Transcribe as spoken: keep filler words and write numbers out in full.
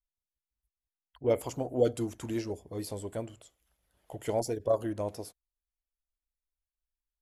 Ouais, franchement, ouais, de ouf, tous les jours. Oui, sans aucun doute. Concurrence, elle est pas rude, hein, attention.